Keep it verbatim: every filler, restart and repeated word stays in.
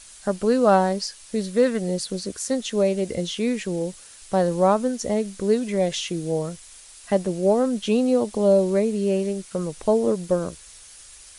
Her blue eyes, whose vividness was accentuated as usual by the robin's egg blue dress she wore, had the warm, genial glow radiating from a polar berg.